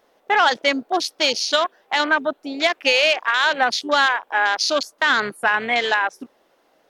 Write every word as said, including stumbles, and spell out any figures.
Però al tempo stesso è una bottiglia che ha la sua uh, sostanza nella struttura